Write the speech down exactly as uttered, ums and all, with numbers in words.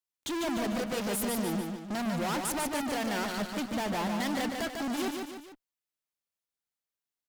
ರಾಷ್ಟ್ರೀಯ ಭದ್ರತೆ ಹೆಸರಲ್ಲಿ ನಮ್ಮ ವಾಕ್ ಸ್ವಾತಂತ್ರ್ಯನ ಹತ್ತಿಕ್ಕಿದಾಗ ನನ್ನ ರಕ್ತ ಕುದಿ